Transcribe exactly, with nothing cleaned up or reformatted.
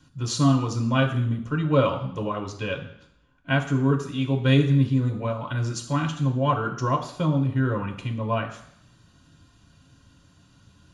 The sun was enlivening me pretty well, though I was dead. Afterwards, the eagle bathed in the healing well, and as it splashed in the water, drops fell on the hero and he came to life.